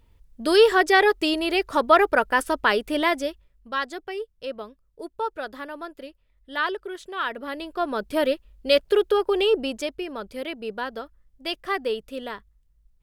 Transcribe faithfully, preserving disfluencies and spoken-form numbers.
ଦୁଇହଜାର ତିନିରେ ଖବର ପ୍ରକାଶ ପାଇଥିଲା ଯେ ବାଜପେୟୀ ଏବଂ ଉପ-ପ୍ରଧାନମନ୍ତ୍ରୀ ଲାଲକୃଷ୍ଣ ଆଡଭାନୀଙ୍କ ମଧ୍ୟରେ ନେତୃତ୍ୱକୁ ନେଇ ବିଜେପି ମଧ୍ୟରେ ବିବାଦ ଦେଖାଦେଇଥିଲା ।